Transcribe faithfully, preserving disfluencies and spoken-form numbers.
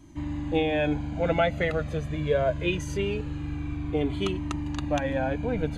And one of my favorites is the uh, A C and Heat by, uh, I believe it's